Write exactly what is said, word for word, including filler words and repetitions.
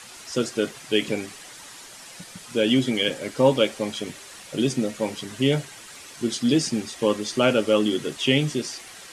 such that they can they're using a, a callback function, a listener function here, which listens for the slider value that changes